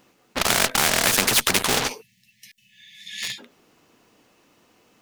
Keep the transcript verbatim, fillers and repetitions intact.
I, I think it's pretty cool.